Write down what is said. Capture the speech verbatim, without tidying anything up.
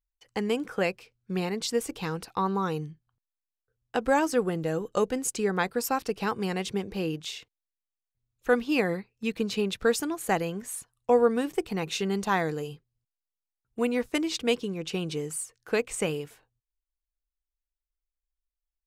and then click Manage this account online. A browser window opens to your Microsoft Account Management page. From here, you can change personal settings or remove the connection entirely. When you're finished making your changes, click Save.